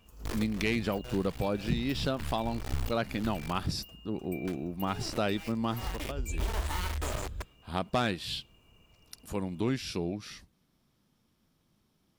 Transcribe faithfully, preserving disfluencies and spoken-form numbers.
Ninguém de altura pode ir, falam pra quem. Não, o Márcio, o, o, o Márcio tá aí, põe o Márcio pra fazer. Rapaz, foram dois shows.